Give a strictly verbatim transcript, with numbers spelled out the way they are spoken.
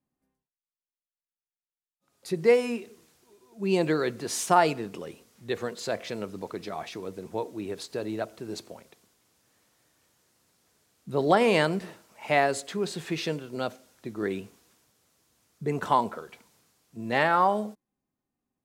Today, we enter a decidedly different section of the book of Joshua than what we have studied up to this point. The land has, to a sufficient enough degree, been conquered. Now,